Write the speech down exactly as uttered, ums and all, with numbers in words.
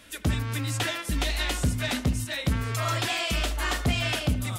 You pimp in your steps and your ass is fat and say, oh yeah, papi. You